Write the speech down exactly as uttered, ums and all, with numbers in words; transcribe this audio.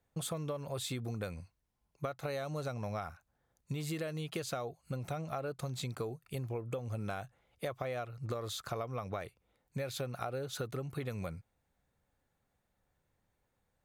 चन्दन असी बुंदों, बाथ्राया मोजां नङा, निजिरानि केसआव नोंथां आरो धनसिंखौ इनभल्भ दं होनना एफ आइ आर दर्ज खालामलांबाय, नेर्सोन आरो सोद्रोम फैदोंमोन।